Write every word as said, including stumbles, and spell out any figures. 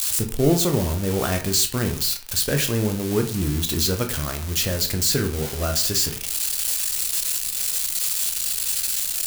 If pulleys are long, they will act as springs, especially when the wood used is of a kind which has considerable elasticity.